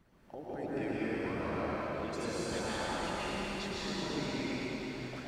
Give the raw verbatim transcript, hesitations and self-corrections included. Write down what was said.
Open